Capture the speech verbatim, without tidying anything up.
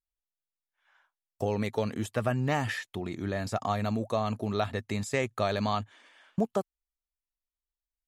Kolmikon ystävä Nash tuli yleensä aina mukaan, kun lähdettiin seikkailemaan, mutta